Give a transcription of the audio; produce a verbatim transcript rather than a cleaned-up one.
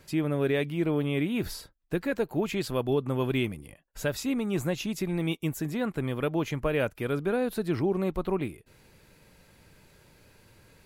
активного реагирования РИФС, так это кучей свободного времени. Со всеми незначительными инцидентами в рабочем порядке разбираются дежурные патрули.